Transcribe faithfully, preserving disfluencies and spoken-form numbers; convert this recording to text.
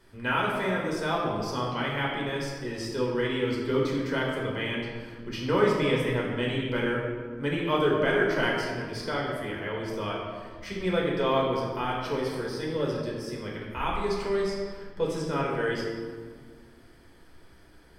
Not a fan of this album. The song My Happiness is still radio's go-to track for the band, which annoys me as they have many better, many other better tracks in their discography. I always thought Treat Me Like a Dog was an odd choice for a single, as it didn't seem like an obvious choice, plus it's not a very